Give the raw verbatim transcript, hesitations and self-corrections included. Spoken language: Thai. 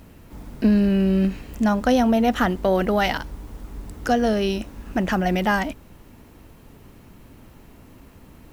อืมน้องก็ยังไม่ได้ผ่านโปรด้วยอ่ะก็เลยมันทำอะไรไม่ได้